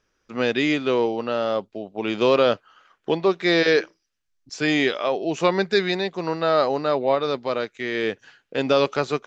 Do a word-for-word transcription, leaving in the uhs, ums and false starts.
esmeril o una pu- pulidora. Punto que sí, ah, usualmente viene con una, una guarda para que en dado caso